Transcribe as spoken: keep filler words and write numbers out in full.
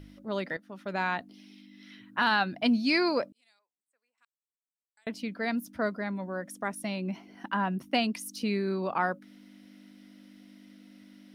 really grateful for that. Um, and you, Gratitude Grams program where we're expressing um, thanks to our